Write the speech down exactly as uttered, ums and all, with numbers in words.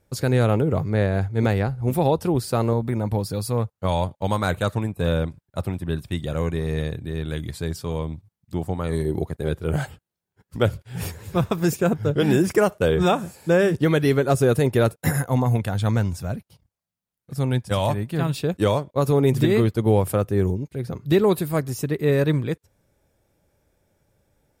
Vad ska ni göra nu då med, med Meja? Hon får ha trosan och bindan på sig och så... Ja, om man märker att hon inte, att hon inte blir lite piggare och det, det lägger sig så då får man ju åka till veterinär. Men varför skrattar? Men ni skrattar ju. Va? Nej. Jo men det är väl, alltså jag tänker att om hon kanske har mensvärk. Att hon inte ja, tycker det är kul. Kanske. Ja. Och att hon inte vill det... gå ut och gå för att det är ont liksom. Det låter ju faktiskt rimligt.